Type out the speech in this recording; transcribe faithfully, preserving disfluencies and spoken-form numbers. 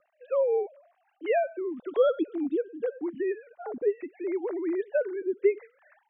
So, yeah, to, to go a bit in depth, that would be uh, basically when we started with the pick,